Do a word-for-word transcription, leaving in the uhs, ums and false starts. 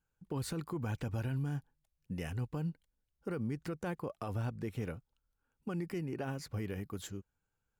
पसलको वातावरणमा न्यानोपन र मित्रताको अभाव देखेर म निकै निराश भइरहेको छु।